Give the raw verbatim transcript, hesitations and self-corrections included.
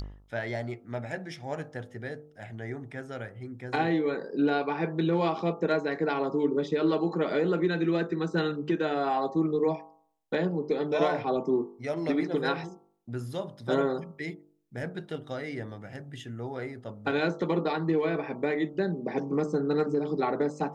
فيعني ما بحبش حوار الترتيبات، احنا يوم كذا رايحين كذا. ايوه، لا بحب اللي هو خبط رزع كده على طول، ماشي يلا بكره، يلا بينا دلوقتي مثلا كده على طول نروح، فاهم، وتقوم رايح اه، على طول. يلا دي بينا بتكون احسن. فاهم بالظبط. فانا اه. بحب ايه، بحب التلقائيه، ما بحبش اللي هو ايه طب. انا يا اسطى برضه عندي هوايه بحبها جدا، بحب مثلا ان انا انزل اخد العربيه الساعه